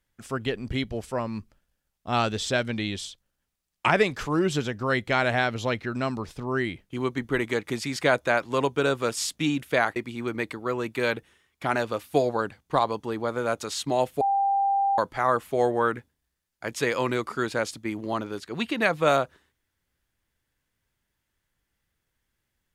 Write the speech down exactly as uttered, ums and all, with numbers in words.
for getting people from uh, the seventies. I think Cruz is a great guy to have as like your number three. He would be pretty good because he's got that little bit of a speed factor. Maybe he would make a really good kind of a forward, probably, whether that's a small forward or power forward. I'd say Oneil Cruz has to be one of those. We can have uh,